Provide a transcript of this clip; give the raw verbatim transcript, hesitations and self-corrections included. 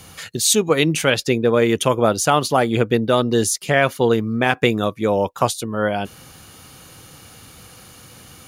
it's super interesting the way you talk about it. It sounds like you have been done this carefully mapping of your customer and